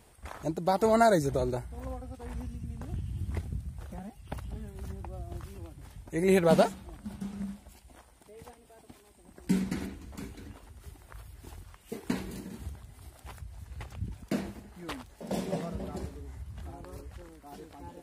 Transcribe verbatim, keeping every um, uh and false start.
अन्त बाटो बना रहेछ तल त एक्लै हेड बाटो